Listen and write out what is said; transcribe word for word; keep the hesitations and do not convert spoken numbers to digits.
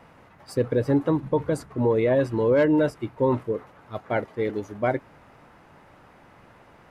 Se presentan pocas comodidades modernas y confort, aparte de los bar.